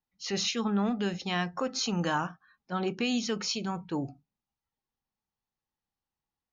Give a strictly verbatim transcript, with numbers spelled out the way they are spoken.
Ce surnom devient Kotsinga dans les pays occidentaux.